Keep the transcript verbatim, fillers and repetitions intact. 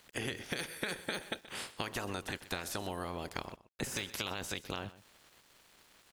On regarde notre réputation, mon Rob, encore. C'est clair, c'est clair.